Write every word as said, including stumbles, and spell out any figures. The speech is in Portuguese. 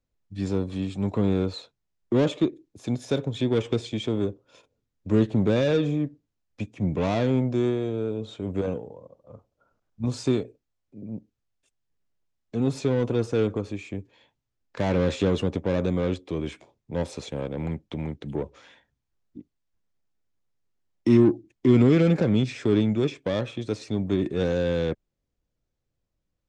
Vis-a-vis, não conheço. Eu acho que, sendo sincero contigo, eu acho que eu assisti, deixa eu ver. Breaking Bad, Peaky Blinders, deixa eu ver. Não sei. Eu não sei uma outra série que eu assisti. Cara, eu achei a última temporada a melhor de todas. Nossa senhora, é muito, muito boa. Eu, eu não ironicamente chorei em duas partes assistindo Bre- é,